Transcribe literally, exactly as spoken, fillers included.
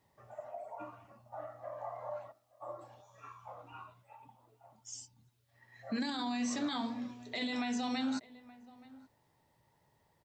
Não, esse não. Ele é mais ou menos.